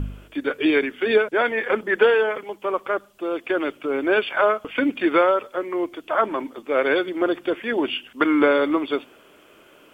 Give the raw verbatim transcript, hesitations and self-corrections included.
ابتدائية ريفية. يعني البداية المنطلقات كانت ناجحة في انتظار أنه تتعمم الظاهرة هذه، ما نكتفيوش باللمسة